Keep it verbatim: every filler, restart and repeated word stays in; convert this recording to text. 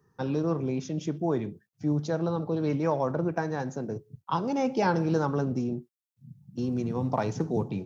നല്ലൊരു റിലേഷൻഷിപ്പ് വരും, ഫ്യൂച്ചറിൽ നമുക്കൊരു വലിയ ഓർഡർ കിട്ടാൻ ചാൻസ് ഉണ്ട്. അങ്ങനെയൊക്കെ ആണെങ്കിൽ നമ്മൾ എന്ത് ചെയ്യും? ഈ മിനിമം പ്രൈസ് കോട്ട് ചെയ്യും.